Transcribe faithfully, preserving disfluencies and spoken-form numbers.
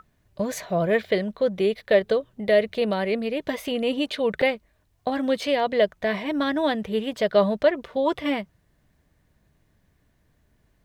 उस horror film को देखकर तो डर के मारे मेरे पसीने ही छूट गए और मुझे अब लगता है मानो अंधेरी जगहों पर भूत हैं।